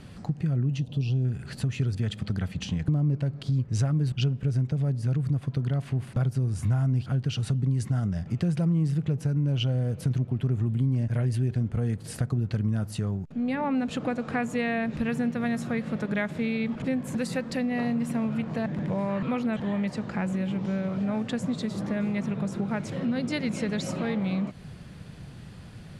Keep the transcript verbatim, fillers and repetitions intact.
Kupia ludzi, którzy chcą się rozwijać fotograficznie. Mamy taki zamysł, żeby prezentować zarówno fotografów bardzo znanych, ale też osoby nieznane. I to jest dla mnie niezwykle cenne, że Centrum Kultury w Lublinie realizuje ten projekt z taką determinacją. Miałam na przykład okazję prezentowania swoich fotografii, więc doświadczenie niesamowite, bo można było mieć okazję, żeby no, uczestniczyć w tym, nie tylko słuchać, no i dzielić się też swoimi.